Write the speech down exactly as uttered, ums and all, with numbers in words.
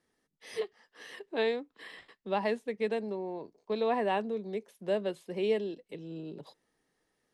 أيوه، باحس كده إنه كل واحد عنده الmix ده، بس هي ال الخ